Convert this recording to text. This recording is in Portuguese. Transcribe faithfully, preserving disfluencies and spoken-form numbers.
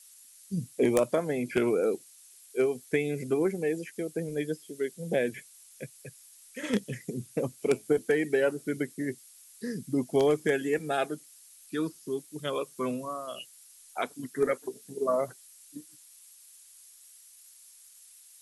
Exatamente. Eu, eu, eu tenho uns dois meses que eu terminei de assistir Breaking Bad. Então, pra você ter ideia do, do, que, do quão assim, alienado que eu sou com relação à a, a cultura popular.